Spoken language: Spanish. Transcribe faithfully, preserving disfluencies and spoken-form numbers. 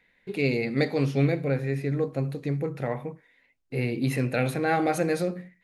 que me consume, por así decirlo, tanto tiempo el trabajo, eh, y centrarse nada más en eso.